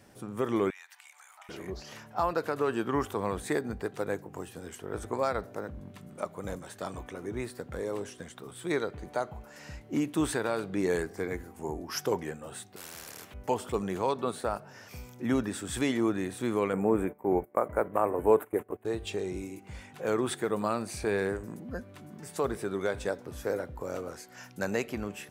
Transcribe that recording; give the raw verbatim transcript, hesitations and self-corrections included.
Vrlo rijetki imaju. A onda kad dođe društvo, malo sjednete, pa neko počne nešto razgovarati, pa ako nema stalnog klavirista, pa još nešto svirati i tako. I tu se razbije nekakvo uštogljenost poslovnih odnosa. Ljudi su svi ljudi, svi vole muziku, pa kad malo vodke poteče i ruske romanse, stvori se drugačija atmosfera koja vas na neki